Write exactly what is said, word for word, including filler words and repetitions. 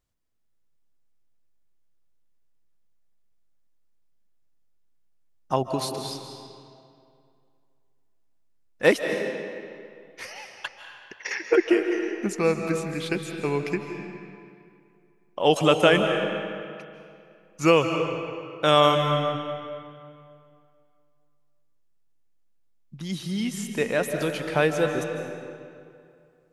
Augustus. Echt? Okay, das war ein bisschen geschätzt, aber okay. Auch Latein. So, ähm, wie hieß der erste deutsche Kaiser des